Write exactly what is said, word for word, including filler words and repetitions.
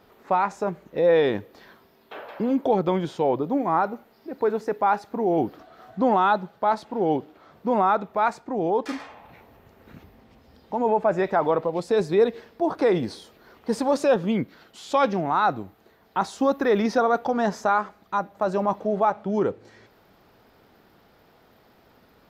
faça é, um cordão de solda de um lado, depois você passe para o outro. De um lado, passe para o outro. De um lado, passe para o outro. Como eu vou fazer aqui agora para vocês verem. Por que isso? Porque se você vir só de um lado, a sua treliça ela vai começar a fazer uma curvatura.